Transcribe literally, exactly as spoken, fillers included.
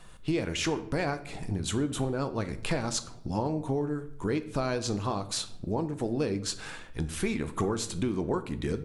He had a short back, and his ribs went out like a cask, long quarter, great thighs and hocks, wonderful legs, and feet, of course, to do the work he did.